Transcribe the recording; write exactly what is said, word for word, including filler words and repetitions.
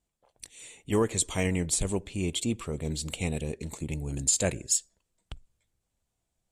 York has pioneered several PhD programs in Canada, including women's studies.